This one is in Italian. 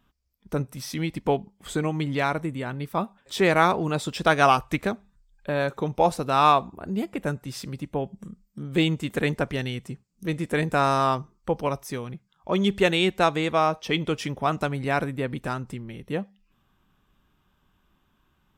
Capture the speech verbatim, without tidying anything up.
tantissimi, tipo se non miliardi di anni fa, c'era una società galattica eh, composta da neanche tantissimi, tipo venti trenta pianeti, venti trenta popolazioni. Ogni pianeta aveva centocinquanta miliardi di abitanti in media.